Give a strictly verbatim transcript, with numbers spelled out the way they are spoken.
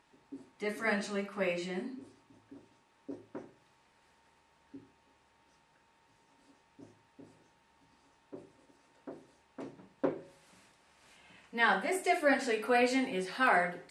differential equation now this differential equation is hard